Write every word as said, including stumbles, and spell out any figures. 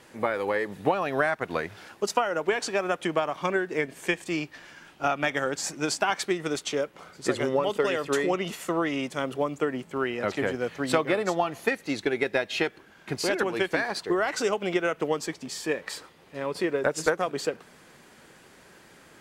by the way, boiling rapidly. Let's fire it up. We actually got it up to about one hundred fifty uh, megahertz. The stock speed for this chip is like a multiplier of twenty-three times one thirty-three. That okay. gives you the three. So gigahertz. Getting to one fifty is going to get that chip considerably we faster. We were actually hoping to get it up to one sixty-six. And let's see, it, that's, that's probably set.